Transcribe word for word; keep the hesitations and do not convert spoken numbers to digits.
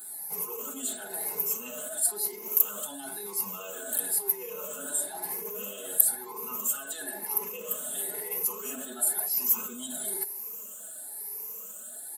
ミュージカルですね、少しあのとんがった要素もある、えー、そういう映画だったんですが、えー、それをなんとさんじゅうねん経って、えー、続編といいますか新作に